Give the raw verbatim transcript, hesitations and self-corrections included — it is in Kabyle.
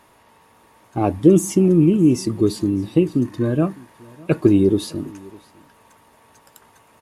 Ɛeddan sin nnig n yiseggasen n lḥif n tmara akked yir ussan.